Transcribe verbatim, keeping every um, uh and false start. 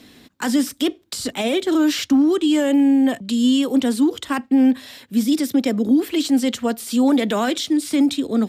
Also es gibt ältere Studien, die untersucht hatten, wie sieht es mit der beruflichen Situation der deutschen Sinti und